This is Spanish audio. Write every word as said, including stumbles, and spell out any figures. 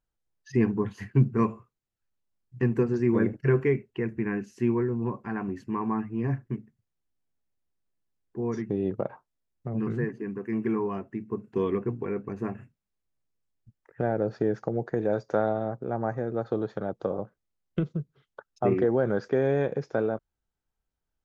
cien por ciento. Entonces igual Sí. creo que, que al final sí volvemos a la misma magia, porque, Sí, va. no Ujú. sé, siento que engloba tipo todo lo que puede pasar. Claro, sí, es como que ya está, la magia es la solución a todo. Aunque Sí, bueno, es que está la